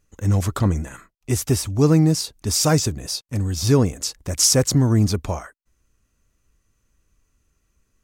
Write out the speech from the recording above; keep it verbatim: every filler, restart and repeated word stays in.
in overcoming them. It's this willingness, decisiveness, and resilience that sets Marines apart.